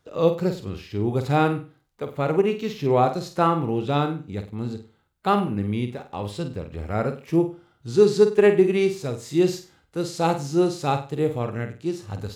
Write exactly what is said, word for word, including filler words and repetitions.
تہٕ ٲخرس منٛز شروع گژھان تہٕ فروری کِس شروعاتس تام روزان، یَتھ منٛز کم نمی تہٕ اوسط درجہ حرارت چھُ زٕ زٕ ترے ڈگری سیلسیس تہٕ ستھَ زٕ ستھَ ترے فارنہائٹ کِس حدس